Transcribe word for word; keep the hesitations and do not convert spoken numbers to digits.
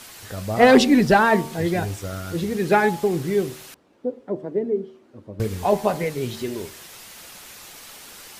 Cabal. É os grisalhos, tá ligado? Grisalhos. Os grisalhos que estão vivos. Alfavelês. Alfavelês. Alfavelês de novo.